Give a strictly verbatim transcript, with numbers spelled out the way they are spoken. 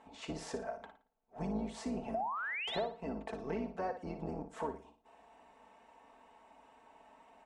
She said, "When you see him, tell him to leave that evening free."